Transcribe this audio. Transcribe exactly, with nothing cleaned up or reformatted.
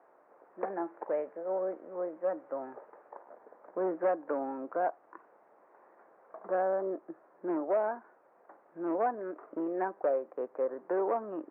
那那拐个为为个东，为个东个个女娃女娃你那拐个个都忘